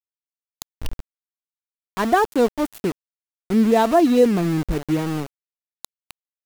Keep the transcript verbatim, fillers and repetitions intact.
Adansifoɔ so nnuaba ye ma nipadua no.